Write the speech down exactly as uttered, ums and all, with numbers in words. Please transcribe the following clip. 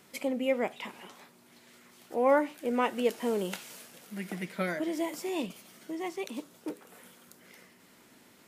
It's going to be a reptile. Or it might be a pony. Look at the card. What does that say? What does that say?